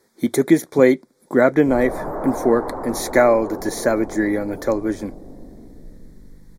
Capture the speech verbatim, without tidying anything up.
He took his plate, grabbed a knife and fork, and scowled at the savagery on the television.